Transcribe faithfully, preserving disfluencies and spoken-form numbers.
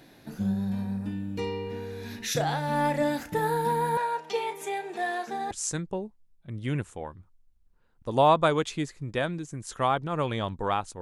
Simple and uniform. The law by which he is condemned is inscribed not only on brass or